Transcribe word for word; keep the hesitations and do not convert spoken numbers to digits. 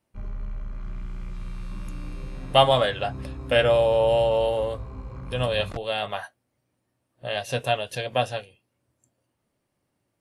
Vamos a verla. Pero yo no voy a jugar más. Venga, esta noche, ¿qué pasa aquí?